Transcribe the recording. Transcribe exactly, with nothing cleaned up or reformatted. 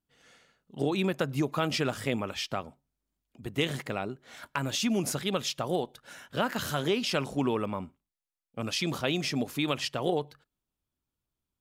רואים את הדיוקן שלכם על השטר. בדרך כלל, אנשים מונצחים על שטרות רק אחרי שהלכו לעולמם. אנשים חיים שמופיעים על שטרות